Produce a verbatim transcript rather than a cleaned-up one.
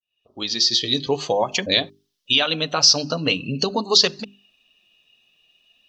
O exercício ele entrou forte, né? E a alimentação também. Então, quando você